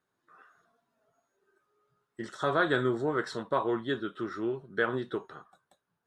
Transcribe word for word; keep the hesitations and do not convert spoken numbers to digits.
Il travaille à nouveau avec son parolier de toujours, Bernie Taupin.